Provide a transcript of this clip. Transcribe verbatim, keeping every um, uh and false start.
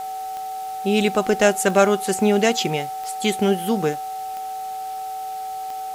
Или попытаться бороться с неудачами, стиснуть зубы.